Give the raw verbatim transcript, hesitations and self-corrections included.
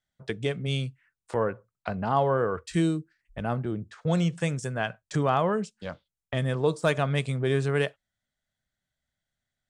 to get me for an hour or two, and I'm doing twenty things in that two hours. Yeah. And it looks like I'm making videos every day.